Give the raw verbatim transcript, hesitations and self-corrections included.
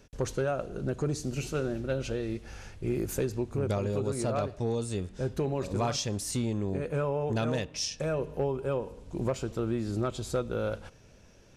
pošto ja ne koristim društvene mreže i, i Facebookove... Da li je ovo sada radi, poziv e, vašem sinu e, evo, na evo, meč? Evo, evo, evo, u vašoj televiziji, znači sad...